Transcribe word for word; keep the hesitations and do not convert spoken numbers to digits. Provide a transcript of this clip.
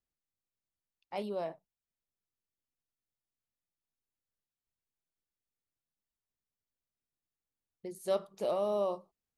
ايوه. بالظبط اه.